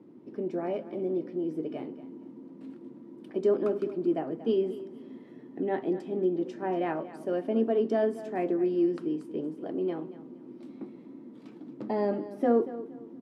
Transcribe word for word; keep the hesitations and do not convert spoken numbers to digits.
You can dry it and then you can use it again. I don't know if you can do that with these. I'm not intending to try it out. So if anybody does try to reuse these things, let me know. Um, so